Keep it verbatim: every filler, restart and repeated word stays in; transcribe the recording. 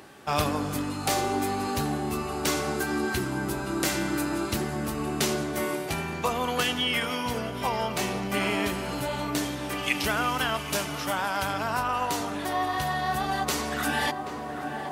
But when you hold me near, you drown out the crowd.